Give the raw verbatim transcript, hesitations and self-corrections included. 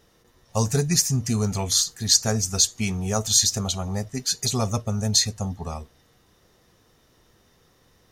El tret distintiu entre els cristalls d'espín i altres sistemes magnètics és la dependència temporal.